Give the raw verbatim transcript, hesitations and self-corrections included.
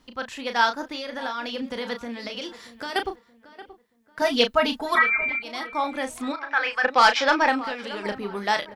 பற்றியதாக தேர்தல் ஆணையம் தெரிவித்த நிலையில் கருப்பு கருப்பு எப்படி கூற என காங்கிரஸ் மூத்த தலைவர் ப சிதம்பரம் கேள்வி எழுப்பியுள்ளார்.